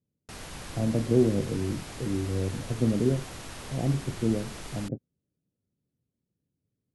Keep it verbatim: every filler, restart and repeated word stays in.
عندك جوه ال- ال- الحزمة المالية، عندك تركيا، عندك